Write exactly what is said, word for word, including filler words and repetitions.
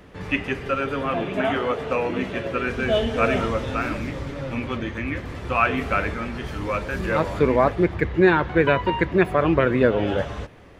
कि किस तरह से वहाँ रुकने की व्यवस्था होगी, किस तरह से सारी व्यवस्थाएं होंगी, उनको देखेंगे। तो आज ये कार्यक्रम की शुरुआत है। आप शुरुआत में कितने आपके हिसाब से कितने फार्म भर दिया गया?